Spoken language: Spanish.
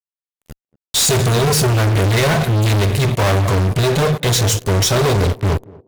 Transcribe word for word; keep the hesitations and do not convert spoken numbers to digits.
Se produce una pelea y el equipo al completo es expulsado del club.